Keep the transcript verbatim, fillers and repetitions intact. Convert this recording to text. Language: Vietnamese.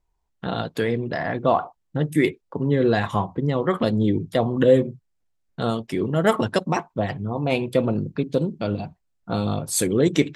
Ờ, tụi em đã gọi nói chuyện cũng như là họp với nhau rất là nhiều trong đêm. Ờ, kiểu nó rất là cấp bách và nó mang cho mình một cái tính gọi là ờ, xử lý kịp